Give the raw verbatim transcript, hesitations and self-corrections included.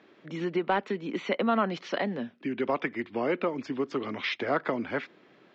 Diese Debatte, die ist ja immer noch nicht zu Ende. Die Debatte geht weiter und sie wird sogar noch stärker und heftiger.